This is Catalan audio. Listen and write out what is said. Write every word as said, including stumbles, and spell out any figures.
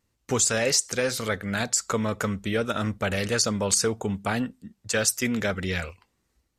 Posseeix tres regnats com a campió en parelles amb el seu company Justin Gabriel.